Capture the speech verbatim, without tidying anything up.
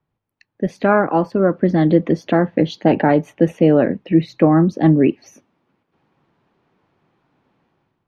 The star also represented the starfish that guides the sailor through storms and reefs.